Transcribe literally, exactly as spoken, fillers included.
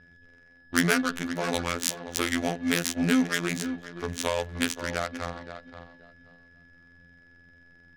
Remember to follow us so you won't miss new releases from solved mystery dot com.